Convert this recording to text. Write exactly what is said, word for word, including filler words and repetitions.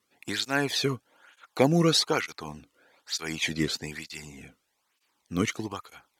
И, зная все, кому расскажет он свои чудесные видения? Ночь глубока.